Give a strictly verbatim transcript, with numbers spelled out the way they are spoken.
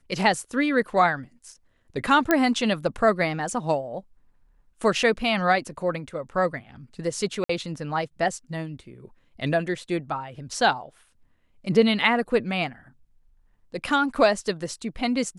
It has three requirements: the comprehension of the program as a whole, for Chopin writes according to a program, to the situations in life best known to and understood by himself, and in an adequate manner. The conquest of the stupendous